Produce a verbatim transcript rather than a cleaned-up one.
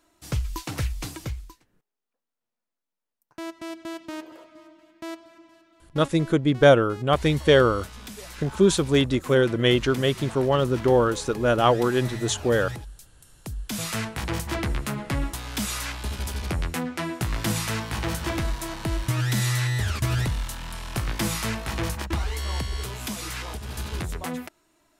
Nothing could be better, nothing fairer, conclusively declared the Major, making for one of the doors that led outward into the square.